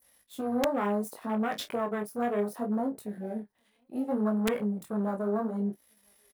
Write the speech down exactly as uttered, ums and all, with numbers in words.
She realized how much Gilbert's letters had meant to her, even when written to another woman.